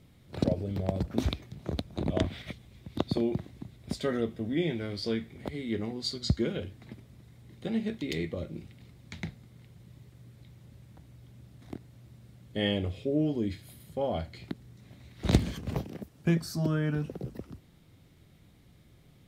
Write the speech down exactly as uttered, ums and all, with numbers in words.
probably modern. Uh, so I started up the Wii and I was like, hey, you know, this looks good. Then I hit the A button. And holy fuck. Pixelated.